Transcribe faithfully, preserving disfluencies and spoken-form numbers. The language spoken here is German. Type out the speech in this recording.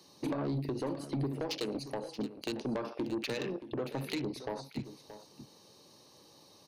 Etwaige sonstige Vorstellungskosten sind zum Beispiel Hotel- oder Verpflegungskosten.